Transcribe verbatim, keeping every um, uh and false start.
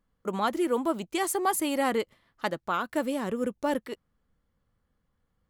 ஒரு மாதிரி ரொம்ப வித்தியாசமா செய்றாரு, அத பாக்கவே அருவருப்பா இருக்கு.